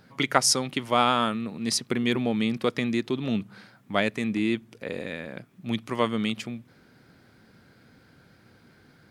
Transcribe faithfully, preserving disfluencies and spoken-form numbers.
aplicação que vá, nesse primeiro momento, atender todo mundo. Vai atender, é, muito provavelmente, um